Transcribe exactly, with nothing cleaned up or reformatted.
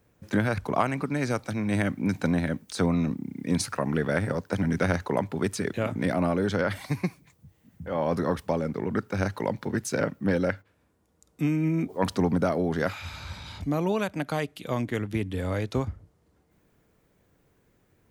Hehkula, ah, niin kuin niin sä oot tehnyt niihin, nyt niihin sun Instagram-liveihin, oot tehnyt niitä hehkulampuvitsi, niin analyysejä. Joo, onko paljon tullut nyt hehkulampuvitsejä mieleen? Mm. Onko tullut mitään uusia? Mä luulen, että ne kaikki on kyllä videoitu.